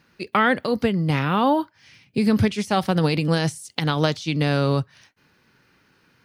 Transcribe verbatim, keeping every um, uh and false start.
we aren't open now, you can put yourself on the waiting list and I'll let you know